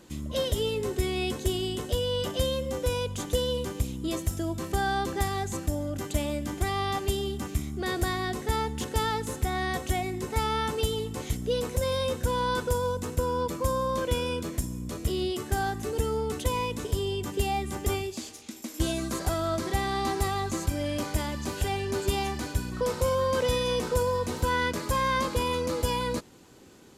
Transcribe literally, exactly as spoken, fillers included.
I indyki, i indyczki, jest tu kwoka z kurczętami. Mama kaczka z kaczętami, piękny kogut kukuryk, i kot mruczek, i pies Bryś. Więc od rana słychać wszędzie kukuryku, kwa, kwa, gęgę.